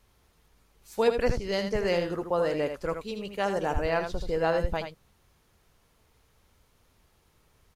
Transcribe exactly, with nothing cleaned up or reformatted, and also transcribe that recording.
Fue presidente del Grupo de Electroquímica de la Real Sociedad Española.